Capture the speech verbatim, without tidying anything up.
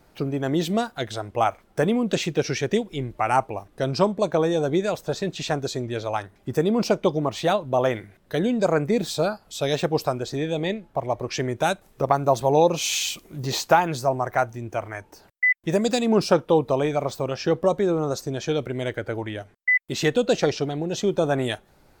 Un dinamisme exemplar. Tenim un teixit associatiu imparable, que ens omple calella de vida els tres-cents seixanta-cinc dies a l'any. I tenim un sector comercial valent, que lluny de rendir-se, segueix apostant decididament per la proximitat davant dels valors distants del mercat d'internet. I també tenim un sector hoteler i de restauració propi d'una destinació de primera categoria. I si a tot això hi sumem una ciutadania